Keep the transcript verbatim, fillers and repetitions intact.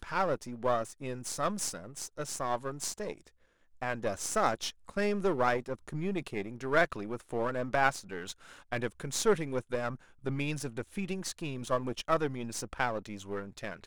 municipality was, in some sense, a sovereign state, and as such claimed the right of communicating directly with foreign ambassadors, and of concerting with them the means of defeating schemes on which other municipalities were intent.